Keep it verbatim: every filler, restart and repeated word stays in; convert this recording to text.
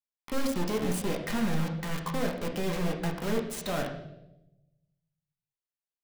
Of course he didn't see it coming, and of course it gave him a great start.